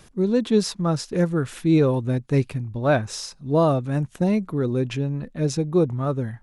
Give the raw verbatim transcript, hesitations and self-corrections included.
Religious must ever feel that they can bless, love, and thank religion as a good mother.